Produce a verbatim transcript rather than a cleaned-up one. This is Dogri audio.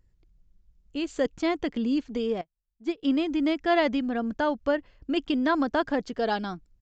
एह् सच्चैं तकलीफदेह् ऐ जे इ'नें दिनैं घरै दी मरम्मता उप्पर में किन्ना मता खर्च करा नां।